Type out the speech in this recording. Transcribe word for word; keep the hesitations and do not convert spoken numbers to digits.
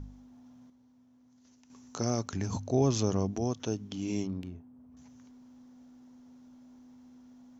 как легко заработать деньги